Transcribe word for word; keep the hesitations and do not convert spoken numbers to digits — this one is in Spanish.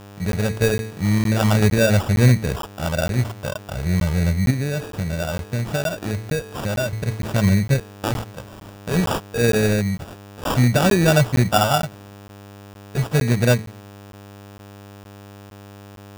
Durante la mayoría de los oyentes habrá visto algunos de los vídeos que me da pensar, y este será precisamente este. Es, eh, si tengo ganas de pagar, este yo creo